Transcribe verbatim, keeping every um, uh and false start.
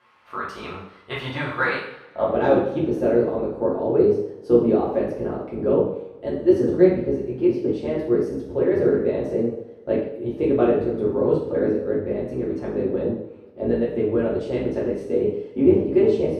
for a team. If you do, great. Um, but I would keep the setters on the court always, so the offense can can go. And this is great because it gives you a chance where, since players are advancing, like you think about it in terms of rows, players are advancing every time they win, and then if they win on the champion side, they stay. You get you get a chance